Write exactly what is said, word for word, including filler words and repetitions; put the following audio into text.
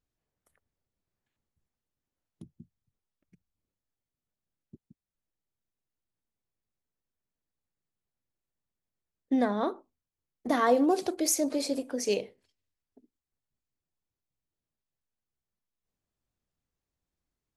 No? Dai, è molto più semplice di così.